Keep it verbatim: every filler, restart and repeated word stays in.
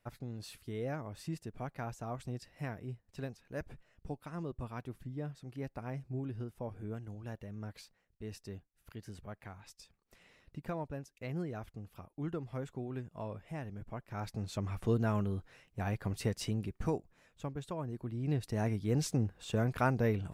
Aftenens fjerde og sidste podcast afsnit her i Talent Lab, programmet på Radio fire, som giver dig mulighed for at høre nogle af Danmarks bedste fritidspodcast. De kommer blandt andet i aften fra Uldum Højskole, og her er det med podcasten, som har fået navnet Jeg kom til at tænke på, som består af Nicoline Stærke Jensen, Søren Grandal